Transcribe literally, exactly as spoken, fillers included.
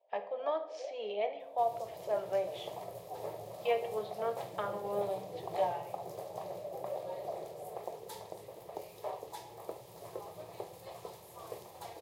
I could not see any hope of salvation, yet was not unwilling to die.